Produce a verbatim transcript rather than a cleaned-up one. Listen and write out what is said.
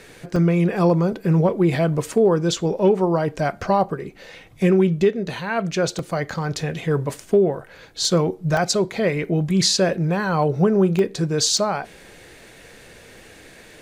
the main element in what we had before, this will overwrite that property. And we didn't have justify content here before, so that's okay. It will be set now when we get to this side.